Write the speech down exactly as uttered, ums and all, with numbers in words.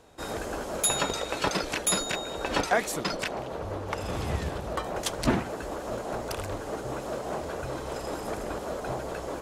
Excellent.